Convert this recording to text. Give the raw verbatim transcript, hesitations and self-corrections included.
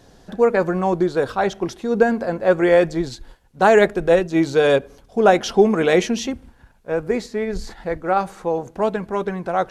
network. Every node is a high school student, and every edge is directed edge is a who likes whom relationship. Uh, this is a graph of protein-protein interaction.